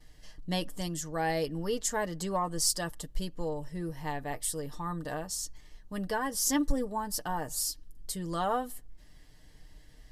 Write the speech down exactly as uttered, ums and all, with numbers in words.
make things right, and we try to do all this stuff to people who have actually harmed us, when God simply wants us to love